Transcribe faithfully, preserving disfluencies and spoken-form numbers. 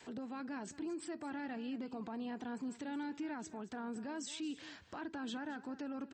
Moldova Gaz, prin separarea ei de compania transnistreană Tiraspol Transgaz și partajarea cotelor